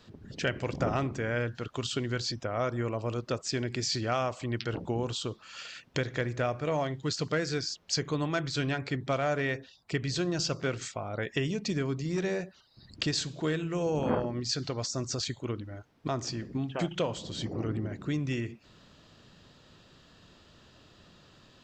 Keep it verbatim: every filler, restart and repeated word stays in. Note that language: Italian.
Cioè, è importante, eh, il percorso universitario, la valutazione che si ha a fine percorso, per carità, però in questo paese, s- secondo me, bisogna anche imparare che bisogna saper fare. E io ti devo dire che su quello mi sento abbastanza sicuro di me, anzi, m- Certo. piuttosto sicuro di me. Quindi